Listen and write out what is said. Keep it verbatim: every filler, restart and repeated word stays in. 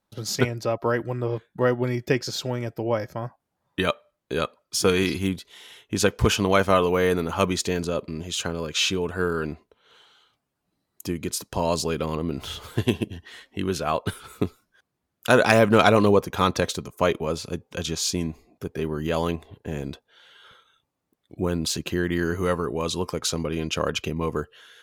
stands up right when the right when he takes a swing at the wife, huh? Yep, yep. So he, he he's like pushing the wife out of the way, and then the hubby stands up and he's trying to like shield her, and dude gets the paws laid on him, and he was out. I, I have no, I don't know what the context of the fight was. I I just seen that they were yelling, and when security or whoever it was, looked like somebody in charge, came over,